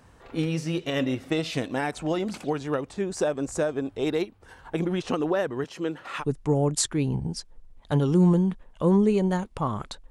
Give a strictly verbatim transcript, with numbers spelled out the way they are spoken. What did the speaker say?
Easy and efficient. Max Williams, four zero two, seven seven eight eight. I can be reached on the web, Richmond. With broad screens and illumined only in that part.